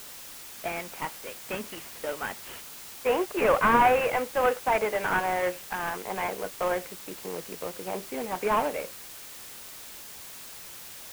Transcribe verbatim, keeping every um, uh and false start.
Fantastic. Thank you so much. Thank you. I am so excited and honored, um, and I look forward to speaking with you both again soon. Happy holidays.